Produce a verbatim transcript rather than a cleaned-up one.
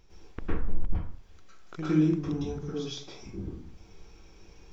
клипы не грусти.